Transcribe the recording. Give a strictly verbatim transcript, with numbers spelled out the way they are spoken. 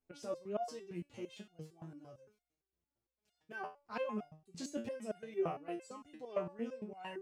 ourselves, but we also need to be patient with one another. Now, I don't know. It just depends on who you are, right? Some people are really wired